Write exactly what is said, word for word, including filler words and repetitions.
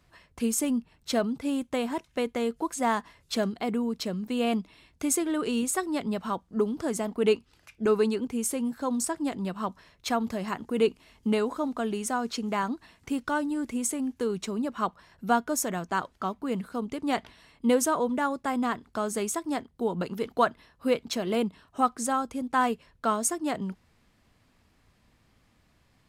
thí sinh chấm thi thpt quốc gia chấm edu chấm vn. Thí sinh lưu ý xác nhận nhập học đúng thời gian quy định. Đối với những thí sinh không xác nhận nhập học trong thời hạn quy định, nếu không có lý do chính đáng thì coi như thí sinh từ chối nhập học và cơ sở đào tạo có quyền không tiếp nhận. Nếu do ốm đau, tai nạn có giấy xác nhận của bệnh viện quận, huyện trở lên hoặc do thiên tai có xác nhận